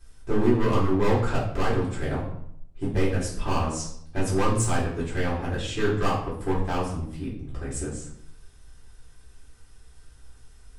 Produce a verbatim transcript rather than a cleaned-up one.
Though we were on a well-cut bridle trail, he bade us pause, as one side of the trail had a sheer drop of four thousand feet in places.